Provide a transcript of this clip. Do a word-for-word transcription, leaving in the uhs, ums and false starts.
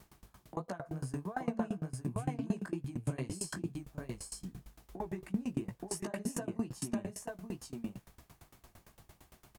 отак называемой Великой депрессии. Обе книги стали событиями,